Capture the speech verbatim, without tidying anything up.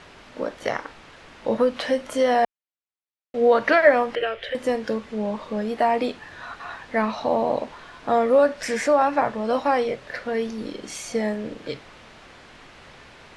国家，我会推荐，我个人比较推荐德国和意大利。然后，嗯、呃，如果只是玩法国的话，也可以先